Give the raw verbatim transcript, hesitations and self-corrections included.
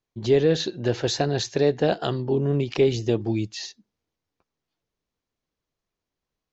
Mitgeres de façana estreta amb un únic eix de buits.